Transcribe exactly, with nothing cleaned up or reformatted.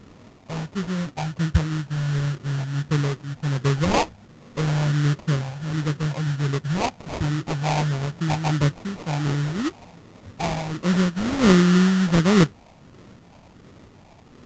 uh, toujours en compagnie de euh, mon collègue Nicolas Bézard, euh, notre réalisateur Olivier Leclerc, et avoir finalement battu par le Aujourd'hui, nous avons le